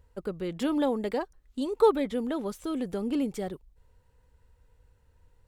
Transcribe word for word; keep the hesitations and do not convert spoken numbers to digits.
ఒక బెడ్రూమ్లో ఉండగా ఇంకో బెడ్రూమ్లో వస్తువులు దొంగిలించారు.